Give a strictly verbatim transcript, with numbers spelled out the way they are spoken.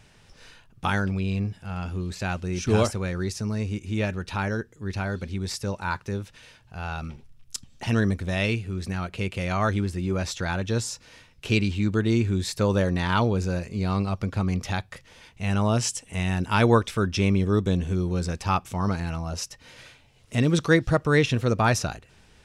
Byron Wien, uh, who sadly sure. passed away recently, he, he had retired, retired, but he was still active. Um, Henry McVeigh, who's now at K K R, he was the U S strategist. Katie Huberty, who's still there now, was a young up-and-coming tech analyst. And I worked for Jamie Rubin, who was a top pharma analyst. And it was great preparation for the buy side.